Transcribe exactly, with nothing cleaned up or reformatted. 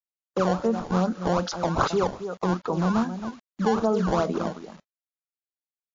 En aquest món, l'expansió es comana des d'Albèria.